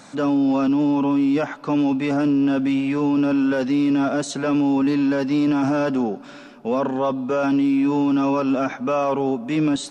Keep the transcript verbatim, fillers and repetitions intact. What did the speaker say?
هدى ونور يحكم بها النبيون الذين أسلموا للذين هادوا والربانيون والأحبار بما